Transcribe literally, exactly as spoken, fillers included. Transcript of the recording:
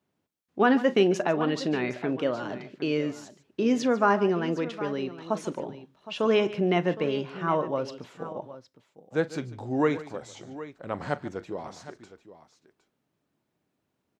One of the things I wanted to know from Gillard is, is reviving a language really possible? Surely it can never be how it was before. That's a great question, and I'm happy that you asked it.